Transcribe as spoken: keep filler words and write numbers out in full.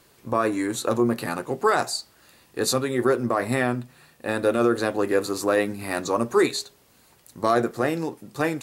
by use of a mechanical press. It's something you've written by hand, and another example he gives is laying hands on a priest. By the plain, plain